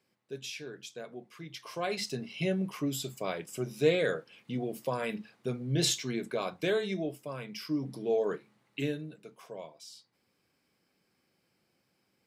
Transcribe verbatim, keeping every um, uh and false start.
the church that will preach Christ and Him crucified, for there you will find the mystery of God. There you will find true glory in the cross.